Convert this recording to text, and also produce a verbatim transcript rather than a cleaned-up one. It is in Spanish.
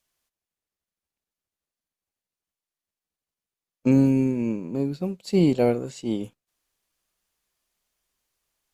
Mm, me gustó, sí, la verdad sí.